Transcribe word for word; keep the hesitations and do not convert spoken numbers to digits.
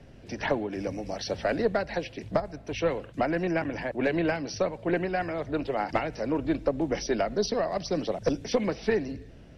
تتحول الى ممارسه فعليه بعد حاجتين، بعد التشاور مع الامين العام الحالي والامين العام السابق والامين العام اللي خدمت معاه، معناتها نور الدين الطبوبي، حسين العباسي وعبد السلام مشرع. ثم الثاني